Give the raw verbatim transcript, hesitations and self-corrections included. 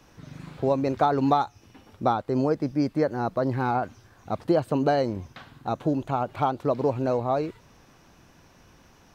ព្រោះមានការលំបាកបាទទីមួយទីពីរទៀតបញ្ហាផ្ទះសម្បែងភូមិឋានធ្លាប់រស់នៅហើយ